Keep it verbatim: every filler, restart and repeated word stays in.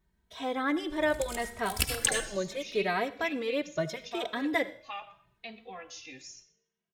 हैरानी भरा बोनस था जब मुझे किराए पर मेरे बजट के अंदर